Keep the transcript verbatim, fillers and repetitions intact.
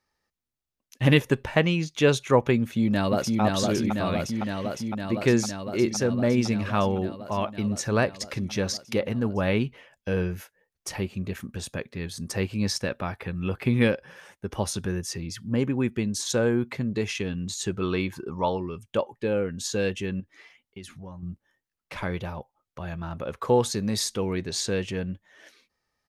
And if the penny's just dropping for you now, that's you now, that's you now, that's you now, that's you now. Because it's amazing how our intellect can just get in the way of taking different perspectives and taking a step back and looking at the possibilities. Maybe we've been so conditioned to believe that the role of doctor and surgeon is one carried out by a man. But of course, in this story, the surgeon